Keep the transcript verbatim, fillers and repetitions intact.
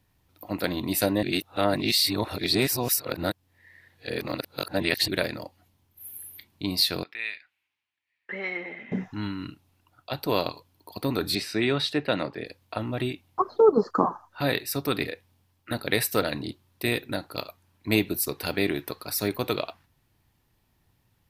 本当にに、さんねんに、あにしを J ソースはな、えー、の、何やしぐらいの印象で、えー、うん。あとは、ほとんど自炊をしてたので、あんまり、あ、そうですか。はい、外で、なんかレストランに行って、なんか名物を食べるとか、そういうことが